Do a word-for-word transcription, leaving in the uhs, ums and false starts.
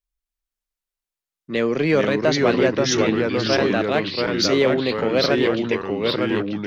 Neurri horretaz baliatu ziren israeldarrak sei eguneko gerra ekiteko.